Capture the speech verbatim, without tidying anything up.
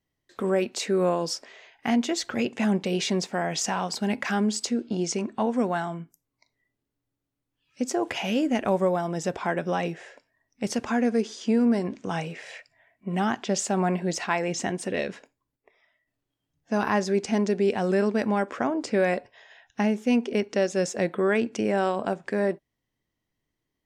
great tools and just great foundations for ourselves when it comes to easing overwhelm. It's okay that overwhelm is a part of life. It's a part of a human life, not just someone who's highly sensitive. Though as we tend to be a little bit more prone to it, I think it does us a great deal of good